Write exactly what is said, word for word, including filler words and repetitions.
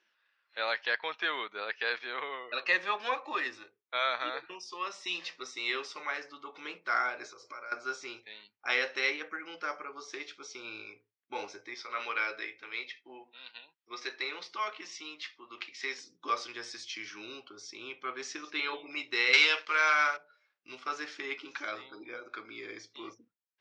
Ela quer conteúdo, ela quer ver o... Ela quer ver alguma coisa. Uhum. Eu não sou assim, tipo assim, eu sou mais do documentário, essas paradas assim. Sim. Aí até ia perguntar pra você, tipo assim... Bom, você tem sua namorada aí também, tipo... Uhum. Você tem uns toques, assim, tipo, do que vocês gostam de assistir junto, assim, pra ver se eu tenho alguma ideia pra não fazer feio aqui em casa, Sim. tá ligado? Com a minha esposa.